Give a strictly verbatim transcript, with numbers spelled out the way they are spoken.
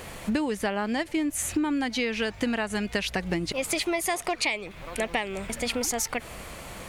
były zalane, więc mam nadzieję, że tym razem też tak będzie. Jesteśmy zaskoczeni, na pewno. Jesteśmy zaskoczeni.